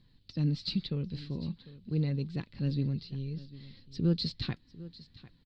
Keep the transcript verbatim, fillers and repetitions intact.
done this tutorial before, we know the exact colours we want to use. So we'll just type